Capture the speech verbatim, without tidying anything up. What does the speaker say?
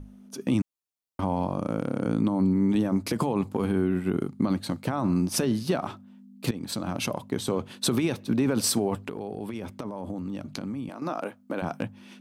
inte ha någon egentlig koll på hur man liksom kan säga kring sådana här saker. Så, så vet, det är väldigt svårt att veta vad hon egentligen menar med det här.